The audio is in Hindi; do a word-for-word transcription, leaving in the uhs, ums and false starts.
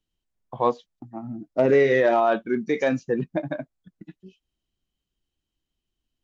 हॉस हाँ, हाँ। अरे यार ट्रिप भी कैंसिल